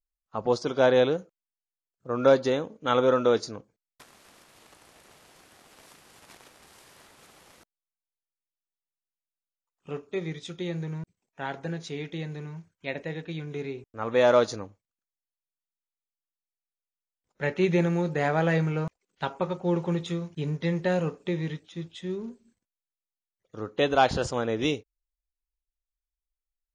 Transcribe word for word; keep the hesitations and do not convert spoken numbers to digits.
అపోస్తుల కార్యాలు రెండో అధ్యాయం నలభై రెండో వచనం. రొట్టె విరుచుటి యందును ప్రార్థన చేయుటి యందును ఎడతెగక యుండిరి. నలభై ఆరో వచనం. ప్రతి దినము దేవాలయంలో తప్పక కూడుకొనుచు ఇంటింట రొట్టె విరుచుచు. రొట్టె ద్రాక్షరసం అనేది